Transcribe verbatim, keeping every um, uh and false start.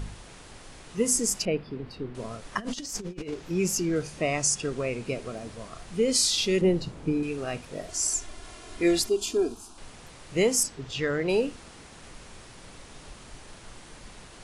This is taking too long. I just need an easier, faster way to get what I want. This shouldn't be like this. Here's the truth. This journey